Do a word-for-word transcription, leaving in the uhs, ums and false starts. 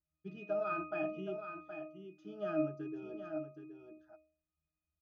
วิธีตั้งร้านแปดที่ที่งานมันจะเดินครับ